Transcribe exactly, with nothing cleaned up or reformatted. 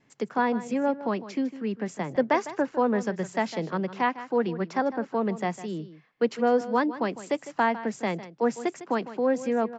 declined zero point two three percent. The best performers of the session on the C A C forty were Teleperformance S E, which rose one point six five percent or six point four zero